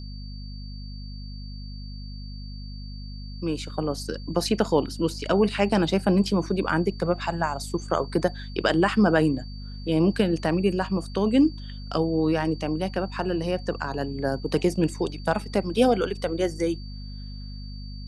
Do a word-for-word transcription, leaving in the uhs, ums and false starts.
ماشي خلاص، بسيطة خالص. بُصّي، أول حاجة أنا شايفة إن أنتِ المفروض يبقى عندِك كباب حلة على السفرة أو كده، يبقى اللحمة باينة، يعني ممكن تعملي اللحمة في طاجن أو يعني تعمليها كباب حلة اللي هي بتبقى على البوتاجاز من فوق دي، بتعرفي تعمليها والّا أقول لِك تعمليها إزاي؟